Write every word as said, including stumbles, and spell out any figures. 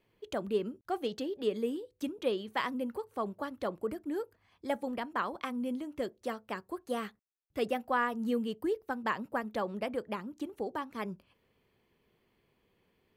Trọng điểm có vị trí địa lý, chính trị và an ninh quốc phòng quan trọng của đất nước, là vùng đảm bảo an ninh lương thực cho cả quốc gia. Thời gian qua, nhiều nghị quyết văn bản quan trọng đã được Đảng, Chính phủ ban hành